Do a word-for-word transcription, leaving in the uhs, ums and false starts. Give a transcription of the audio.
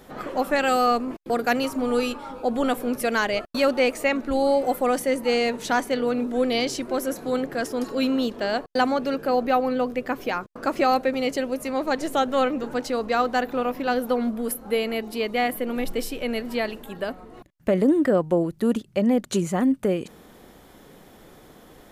Oferă organismului o bună funcționare. Eu, de exemplu, o folosesc de șase luni bune și pot să spun că sunt uimită la modul că o beau în loc de cafea. Cafeaua pe mine cel puțin mă face să adorm după ce o beau, dar clorofila îți dă un boost de energie, de aia se numește și energia lichidă. Pe lângă băuturi energizante,